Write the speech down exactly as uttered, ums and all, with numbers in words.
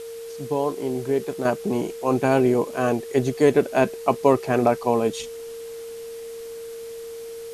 Born in Greater Napanee, Ontario and educated at Upper Canada College.